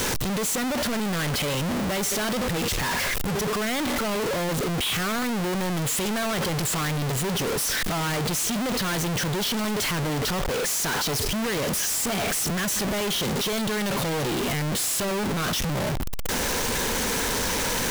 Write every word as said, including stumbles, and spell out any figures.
In December twenty nineteen, they started Peach Pack with the grand goal of empowering women and female-identifying individuals by destigmatizing traditionally taboo topics such as periods, sex, masturbation, gender inequality, and so much more.